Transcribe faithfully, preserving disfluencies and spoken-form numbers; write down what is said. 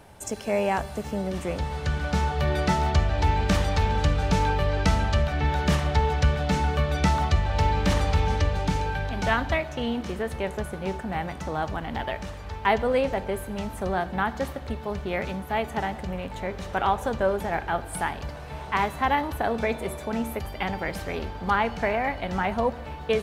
to carry out the Kingdom Dream. In John thirteen, Jesus gives us a new commandment to love one another. I believe that this means to love not just the people here inside Sarang Community Church, but also those that are outside. As Sarang celebrates its twenty-sixth anniversary, my prayer and my hope is